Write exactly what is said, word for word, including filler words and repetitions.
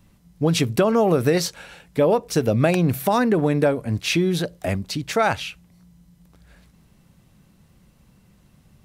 Once you've done all of this, go up to the main Finder window and choose Empty Trash.